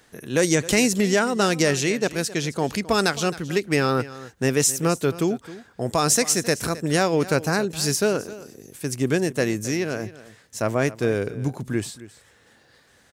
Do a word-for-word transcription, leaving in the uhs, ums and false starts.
Là, il y a quinze milliards d'engagés, d'après ce que j'ai compris, pas en argent public, mais en investissement totaux. On pensait que c'était trente milliards au total, puis c'est ça, Fitzgibbon est allé dire, ça va être beaucoup plus.